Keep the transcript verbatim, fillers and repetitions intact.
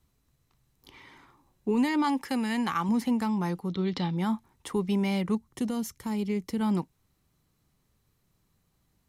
오늘만큼은 아무 생각 말고 놀자며 조빔의 Look to the Sky를 틀어놓고